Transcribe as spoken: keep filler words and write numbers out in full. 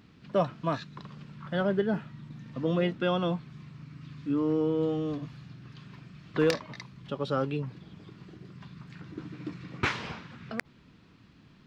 Ito, ma. Kaya kayo dali na. Habang mainit pa yung ano, yung tuyo, tsaka saging.